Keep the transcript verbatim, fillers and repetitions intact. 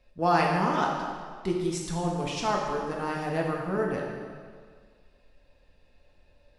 "Why not?" Dickie's tone was sharper than I had ever heard it.